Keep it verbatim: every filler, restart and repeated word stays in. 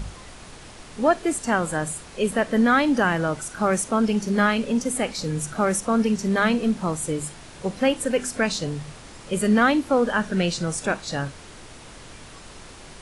What this tells us is that the nine dialogues corresponding to nine intersections corresponding to nine impulses, or plates of expression, is a nine-fold affirmational structure.